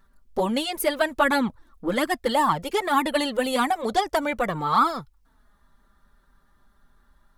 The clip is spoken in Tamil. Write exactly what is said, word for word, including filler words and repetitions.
பொன்னியின் செல்வன் படம் உலகத்துல அதிக நாடுகளில் வெளியான முதல் தமிழ் படமா?